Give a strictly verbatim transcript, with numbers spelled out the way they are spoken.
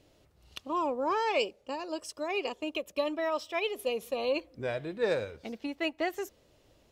All right, that looks great. I think it's gun barrel straight, as they say. That it is. And if you think this is